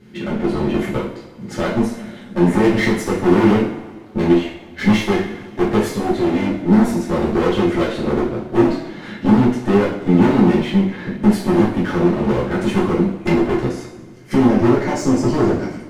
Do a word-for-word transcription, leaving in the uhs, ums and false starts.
ich ein persönlicher Flirt. Zweitens, ein sehr geschätzter Kollege, nämlich schlichtweg der beste Hotelier, mindestens mal in Deutschland, vielleicht in Europa. Und jemand, der die jungen Menschen inspiriert wie kaum ein anderer. Herzlich willkommen, Ingo Peters. Vielen Dank, lieber Carsten, dass ich hier sein darf.